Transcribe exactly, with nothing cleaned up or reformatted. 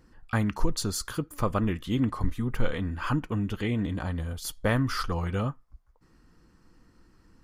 Ein kurzes Skript verwandelt jeden Computer in Handumdrehen in eine Spam-Schleuder.